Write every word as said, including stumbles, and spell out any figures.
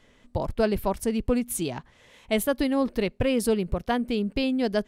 Porto alle forze di polizia. È stato inoltre preso l'importante impegno ad